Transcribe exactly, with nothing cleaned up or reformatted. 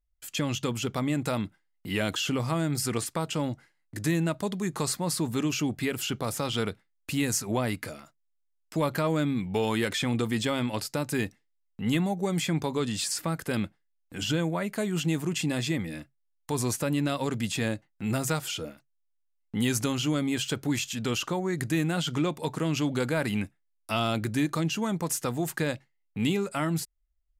Wciąż dobrze pamiętam, jak szlochałem z rozpaczą, gdy na podbój kosmosu wyruszył pierwszy pasażer, pies Łajka. Płakałem, bo jak się dowiedziałem od taty, nie mogłem się pogodzić z faktem, że Łajka już nie wróci na Ziemię, pozostanie na orbicie na zawsze. Nie zdążyłem jeszcze pójść do szkoły, gdy nasz glob okrążył Gagarin, a gdy kończyłem podstawówkę, Neil Armstrong